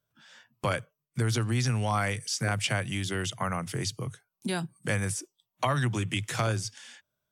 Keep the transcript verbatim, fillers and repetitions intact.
But there's a reason why Snapchat users aren't on Facebook. Yeah. And it's arguably because